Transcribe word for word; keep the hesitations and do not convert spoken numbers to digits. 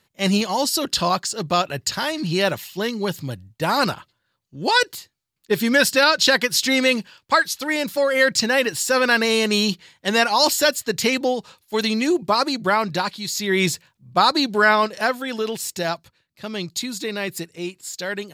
And he also talks about a time he had a fling with Madonna. What? If you missed out, check it streaming. Parts three and four air tonight at seven on A and E. And that all sets the table for the new Bobby Brown docuseries, Bobby Brown, Every Little Step, coming Tuesday nights at eight, starting